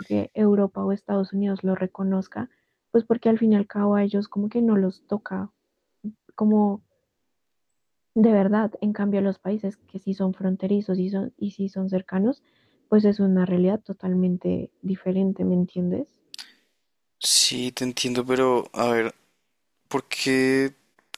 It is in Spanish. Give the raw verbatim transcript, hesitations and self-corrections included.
que Europa o Estados Unidos lo reconozca, pues porque al fin y al cabo a ellos como que no los toca como de verdad. En cambio los países que sí son fronterizos y, son, y sí son cercanos, pues es una realidad totalmente diferente, ¿me entiendes? Sí, te entiendo, pero a ver, ¿por qué